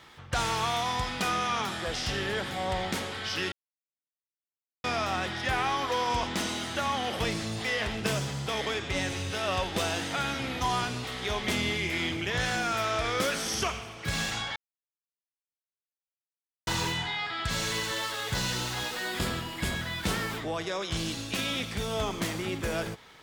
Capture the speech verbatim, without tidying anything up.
到那个时候，世界的角落都会变得，都会变得温暖又明亮。爽！我有一个美丽的。